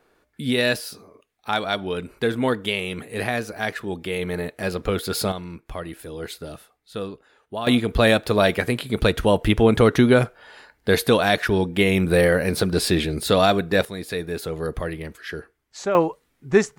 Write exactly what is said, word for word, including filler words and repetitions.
Yes, I, I would. There's more game. It has actual game in it as opposed to some party filler stuff. So while you can play up to like, I think you can play twelve people in Tortuga, there's still actual game there and some decisions. So I would definitely say this over a party game for sure. So this